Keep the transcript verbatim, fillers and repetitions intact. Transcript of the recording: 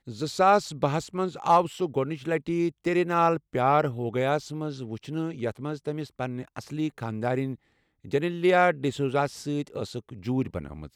زٕساس باہ ہَس منٛز آو سُہ گۄڈٕنِچ لٹہِ 'تیرے نال پیار ہو گیا'ہس منٛز وُچھنہٕ یَتھ منٛز تٔمِس پننہِ اصلی خانٛدارِنۍ جینیلیا ڈی سوزاہَس سۭتۍ ٲسٕکھ جوٗرۍ بنٲومٕژ۔